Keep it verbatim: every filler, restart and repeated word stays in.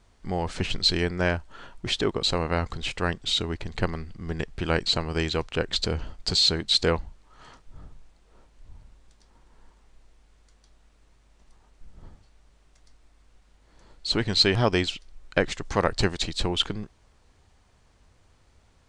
more efficiency in there. We've still got some of our constraints, so we can come and manipulate some of these objects to, to suit still. So we can see how these extra productivity tools can